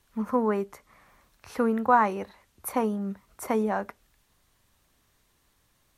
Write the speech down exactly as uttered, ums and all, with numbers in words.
nghlwyd, llwyn gwair, teim, taeog.